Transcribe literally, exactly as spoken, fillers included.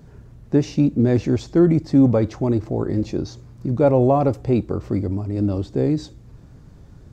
This sheet measures thirty-two by twenty-four inches. You've got a lot of paper for your money in those days.